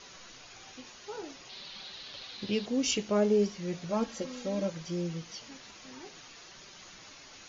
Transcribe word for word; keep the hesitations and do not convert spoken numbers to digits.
Бегущий по лезвию двадцать сорок девять.